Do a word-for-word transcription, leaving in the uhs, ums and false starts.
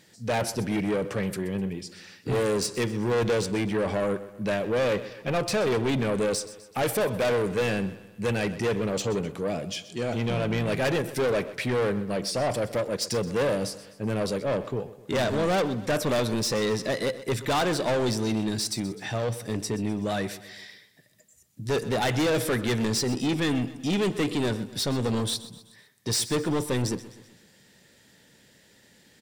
That's the beauty of praying for your enemies, is it really does lead your heart that way. And I'll tell you, we know this, I felt better then than I did when I was holding a grudge. Yeah. You know what I mean? Like, I didn't feel like pure and like soft. I felt like still this, and then I was like, oh, cool. Yeah, well, that that's what I was going to say, is if God is always leading us to health and to new life, the the idea of forgiveness, and even even thinking of some of the most despicable things that